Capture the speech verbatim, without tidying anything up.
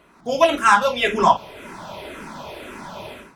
กูก็รำคาญเรื่องเมียกูหรอก